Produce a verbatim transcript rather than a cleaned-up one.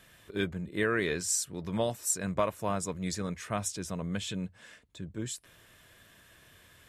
urban areas. Well, the Moths and Butterflies of New Zealand Trust is on a mission to boost